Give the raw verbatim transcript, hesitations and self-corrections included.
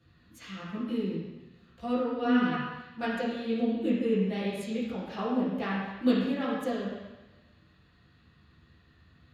ถามคนอื่นเพราะรู้ว่ามันจะมีมุมอื่นๆในชีวิตของเขาเหมือนกันเหมือนที่เราเจอ